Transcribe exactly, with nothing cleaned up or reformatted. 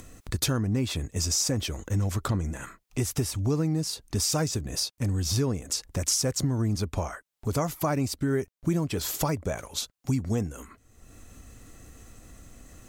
Determination is essential in overcoming them. It's this willingness, decisiveness, and resilience that sets Marines apart. With our fighting spirit, we don't just fight battles, we win them.